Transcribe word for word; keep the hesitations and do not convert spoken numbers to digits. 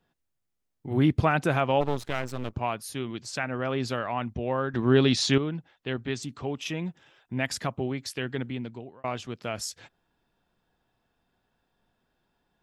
We plan to have all those guys on the pod soon. With Santorellis are on board really soon. They're busy coaching. Next couple of weeks, they're going to be in the Goat Garage with us.